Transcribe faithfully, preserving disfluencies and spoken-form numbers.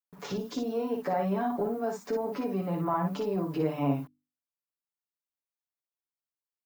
थी कि ये इकाइयां उन वस्तुओं के विनिर्माण के योग्य हैं